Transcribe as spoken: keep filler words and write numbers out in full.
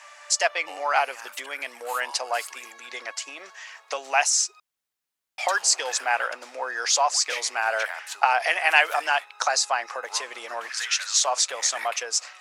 stepping more out of the doing and more into like the leading a team, the less hard skills matter and the more your soft skills matter. Uh, and and I, I'm not classifying productivity and organization as a soft skill so much as